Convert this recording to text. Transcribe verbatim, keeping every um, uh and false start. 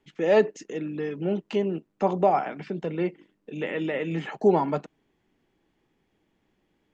الفئات اللي ممكن تخضع، عارف انت اللي اللي, اللي اللي الحكومه عامه.